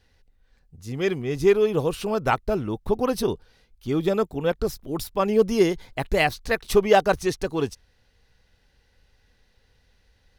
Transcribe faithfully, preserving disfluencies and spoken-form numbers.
জিমের মেঝের ওই রহস্যময় দাগটা লক্ষ্য করেছো? কেউ যেন কোনও একটা স্পোর্টস পানীয় দিয়ে একটা অ্যাবস্ট্র্যাক্ট ছবি আঁকার চেষ্টা করেছে।